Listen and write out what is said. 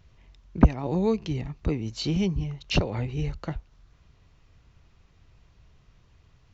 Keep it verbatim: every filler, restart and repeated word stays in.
биология поведения человека